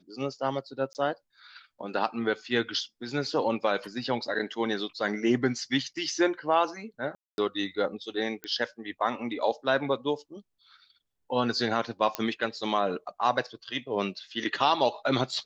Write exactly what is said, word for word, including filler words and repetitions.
Business damals zu der Zeit. Und da hatten wir vier Business und weil Versicherungsagenturen hier sozusagen lebenswichtig sind quasi, ne? Also die gehörten zu den Geschäften wie Banken, die aufbleiben durften. Und deswegen hatte, war für mich ganz normal Arbeitsbetrieb und viele kamen auch immer zu